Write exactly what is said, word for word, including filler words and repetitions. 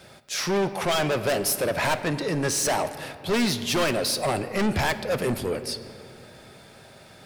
true crime events that have happened in the South. Please join us on Impact of Influence.